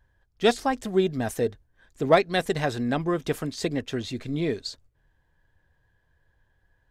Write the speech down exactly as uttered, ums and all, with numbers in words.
Just like the read method, the write method has a number of different signatures you can use.